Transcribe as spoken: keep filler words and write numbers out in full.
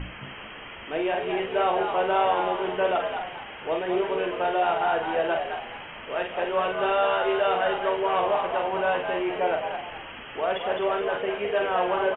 من يهده الله فلا مضل له ومن يضلل فلا هادي له وأشهد أن لا إله إلا الله وحده لا شريك له وأشهد أن سيدنا ونبينا